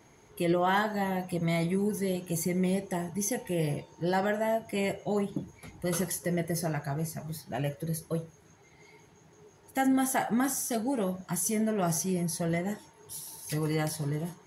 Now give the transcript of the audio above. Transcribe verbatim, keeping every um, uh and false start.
que lo haga, que me ayude, que se meta. Dice que la verdad que hoy, puede ser que se te mete eso a la cabeza, pues la lectura es hoy. Estás más, más seguro haciéndolo así en soledad, seguridad, soledad.